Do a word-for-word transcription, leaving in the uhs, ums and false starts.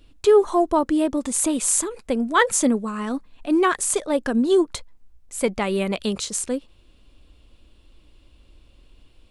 do hope I'll be able to say something once in a while and not sit like a mute," said Diana anxiously.